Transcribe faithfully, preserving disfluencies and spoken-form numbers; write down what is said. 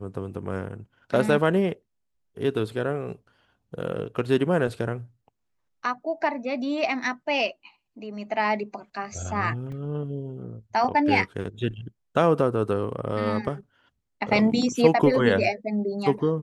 sama teman-teman. Kak Hmm, Stefani itu sekarang eh, kerja di mana sekarang? aku kerja di M A P, di Mitra di Perkasa. Ah, Tahu kan oke ya? oke. Jadi tahu tahu tahu tahu. Eh, Hmm, apa? Em, F and B sih, tapi Fugo lebih ya? di F and B-nya. Fugo.